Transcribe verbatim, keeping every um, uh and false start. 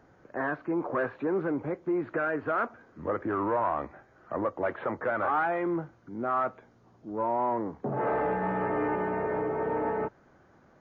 asking questions and pick these guys up? What if you're wrong? I look like some kind of... I'm not wrong.